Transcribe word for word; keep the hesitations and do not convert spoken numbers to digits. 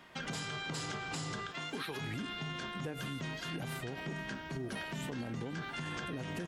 Aujourd'hui, David Lafort pour son album La tête